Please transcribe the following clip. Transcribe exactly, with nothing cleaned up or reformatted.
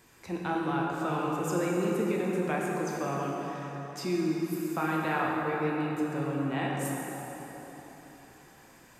can unlock phones. And so they need to get into Bicycle's phone to find out where they need to go next.